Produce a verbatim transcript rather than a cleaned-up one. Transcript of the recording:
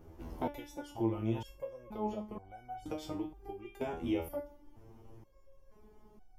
Aquestes colònies poden causar problemes de salut pública i afectar